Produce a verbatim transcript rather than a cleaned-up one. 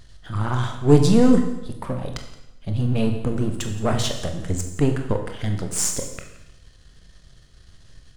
"Ah, would you?" he cried, and he made believe to rush at them with his big hook-handled stick.